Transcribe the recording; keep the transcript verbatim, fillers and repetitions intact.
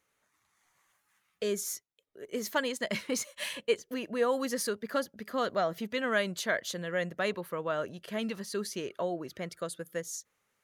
is it's funny, isn't it? It's, it's we we always associate because because well, if you've been around church and around the Bible for a while, you kind of associate always Pentecost with this